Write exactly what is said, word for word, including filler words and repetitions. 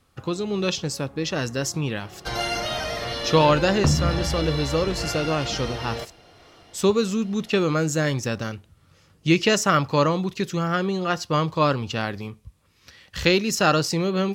تمرکزمون داشت نسبت بهش از دست میرفت. چهارده اسفند سال هزار و سیصد و هشتاد و هفت صبح زود بود که به من زنگ زدن. یکی از همکاران بود که تو همین قطع با هم کار میکردیم. خیلی سراسیمه بهم